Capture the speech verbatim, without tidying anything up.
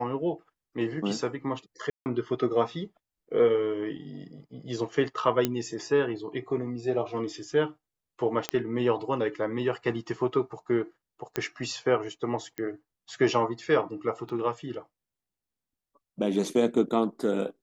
cents euros. Mais vu qu'ils Ouais. savaient que moi, j'étais très fan de photographie, euh, ils, ils ont fait le travail nécessaire, ils ont économisé l'argent nécessaire pour m'acheter le meilleur drone avec la meilleure qualité photo pour que, pour que je puisse faire justement ce que, ce que j'ai envie de faire, donc la photographie, là. Ben, j'espère que quand euh,